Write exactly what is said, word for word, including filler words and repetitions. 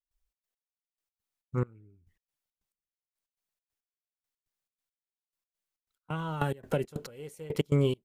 うん。ああ、やっぱりちょっと衛生的に